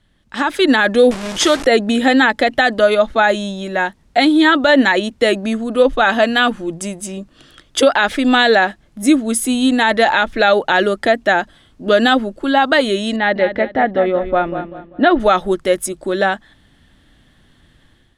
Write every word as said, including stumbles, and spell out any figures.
Hafi nàɖo ʋu tso tegbi hena ketadɔyɔƒea yiyi la, ehiã be nàyi tegbi ʋuɖoƒea hena ʋudidi. Tso afi ma la, di ʋu si yina ɖe aƒlawo alo keta. Gblɔ na ʋukula be yeyina ɖe ketadɔyɔƒea me. Ne ʋua ho teti ko la,